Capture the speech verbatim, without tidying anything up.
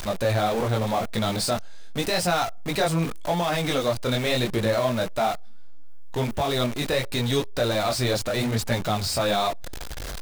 tehdään urheilumarkkinoinnissa. Miten sä, mikä sun oma henkilökohtainen mielipide on, että kun paljon itsekin juttelee asiasta ihmisten kanssa ja